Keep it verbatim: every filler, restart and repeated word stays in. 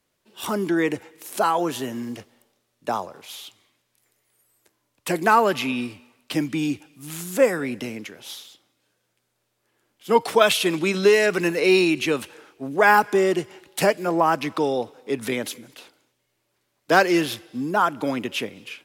hundred thousand dollars. Technology can be very dangerous. There's no question we live in an age of rapid technological advancement. That is not going to change.